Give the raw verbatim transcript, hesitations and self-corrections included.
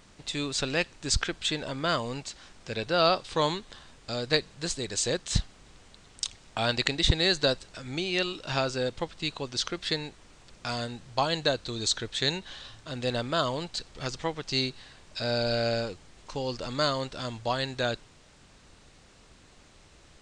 to select description amount da, da, da, from uh, that, this data set, and the condition is that meal has a property called description, and bind that to description, and then amount has a property uh, called amount and bind that